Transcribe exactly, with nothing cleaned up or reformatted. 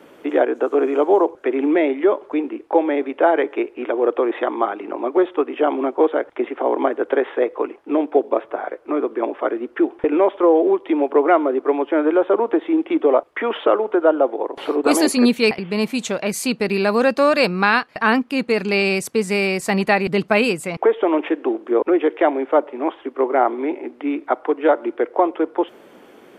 consigliare il datore di lavoro per il meglio, quindi come evitare che i lavoratori si ammalino, ma questo diciamo una cosa che si fa ormai da tre secoli, non può bastare, noi dobbiamo fare di più. Il nostro ultimo programma di promozione della salute si intitola Più salute dal lavoro. Questo significa che il beneficio è sì per il lavoratore, ma anche per le spese sanitarie del Paese. Questo non c'è dubbio, noi cerchiamo infatti i nostri programmi di appoggiarli per quanto è possibile